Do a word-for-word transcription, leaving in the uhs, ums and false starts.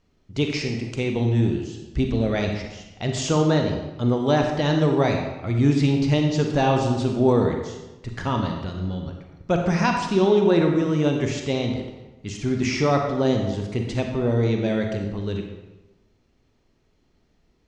Diction to cable news. People are anxious. And so many, on the left and the right, are using tens of thousands of words to comment on the moment. But perhaps the only way to really understand it is through the sharp lens of contemporary American political